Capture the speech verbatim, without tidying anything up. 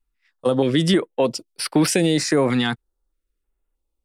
lebo vidí od skúsenejšieho v nejak